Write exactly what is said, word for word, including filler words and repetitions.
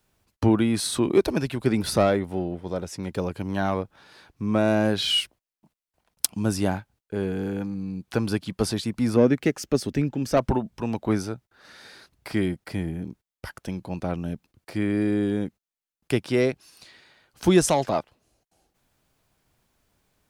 Por isso, eu também daqui a bocadinho saio, vou, vou dar assim aquela caminhada, mas, mas já, hum, estamos aqui para este episódio. O que é que se passou? Tenho que começar por, por uma coisa que, que, pá, que tenho que contar, não é? Que, que é que é? Fui assaltado.